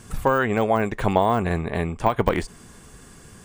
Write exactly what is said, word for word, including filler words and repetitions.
for, you know, wanting to come on and, and talk about your